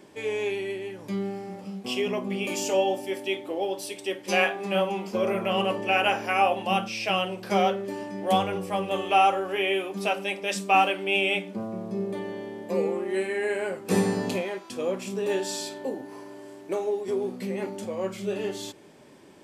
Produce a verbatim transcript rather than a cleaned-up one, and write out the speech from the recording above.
Killer bee, sold fifty gold, sixty platinum, put it on a platter, how much uncut? Running from the lottery, oops, I think they spotted me. Oh yeah, can't touch this. Ooh, no, you can't touch this.